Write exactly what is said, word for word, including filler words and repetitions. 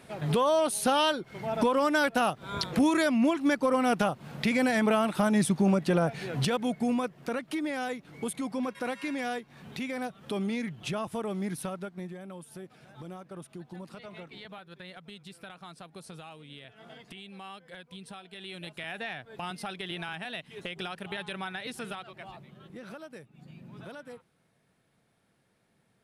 दो साल कोरोना था, पूरे मुल्क में कोरोना था, ठीक है ना। इमरान खान ने इस हुकूमत चलाया। जब हुकूमत तरक्की में आई, उसकी हुकूमत तरक्की में आई, ठीक है ना, तो मीर जाफ़र और मीर सादक ने जो है ना उससे बनाकर उसकी हुकूमत ख़त्म कर दी। ये बात बताइए, अभी जिस तरह खान साहब को सज़ा हुई है, तीन माह तीन साल के लिए उन्हें कैद है, पाँच साल के लिए नाअहल है, एक लाख रुपया जुर्माना, इस सज़ा को कैसे? ये गलत है, गलत है।